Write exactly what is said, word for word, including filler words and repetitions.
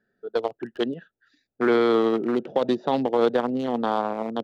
d'avoir pu le tenir. Le le trois décembre dernier, on a on a